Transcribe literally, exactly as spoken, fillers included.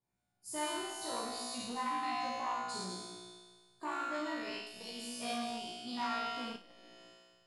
Several stores to Black Metropolitan conglomerate based in the United Kingdom.